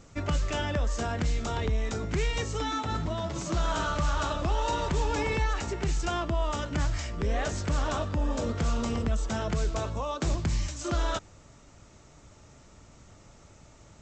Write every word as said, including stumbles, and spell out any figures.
Под колесами моей любви, слава Богу, слава Богу, я теперь свободна, без попутал меня с тобой по ходу. Слава